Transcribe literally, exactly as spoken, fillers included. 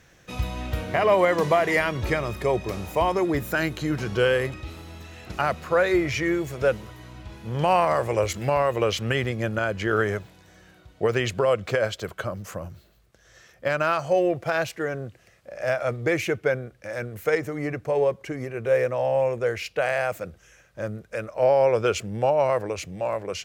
Hello, everybody. I'm Kenneth Copeland. Father, we thank you today. I praise you for that marvelous, marvelous meeting in Nigeria where these broadcasts have come from. And I hold Pastor and uh, Bishop and, and Faith Oyedepo up to you today and all of their staff and, and, and all of this marvelous, marvelous